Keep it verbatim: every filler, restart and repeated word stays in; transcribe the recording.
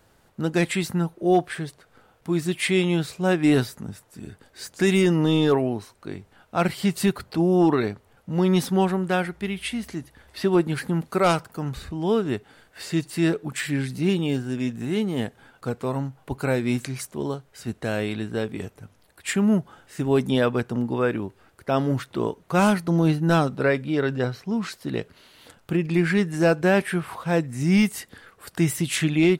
многочисленных обществ по изучению словесности, старины русской, архитектуры. Мы не сможем даже перечислить в сегодняшнем кратком слове все те учреждения и заведения, которым покровительствовала святая Елизавета. К чему сегодня я об этом говорю? К тому, что каждому из нас, дорогие радиослушатели, предлежит задача входить в тысячелетнюю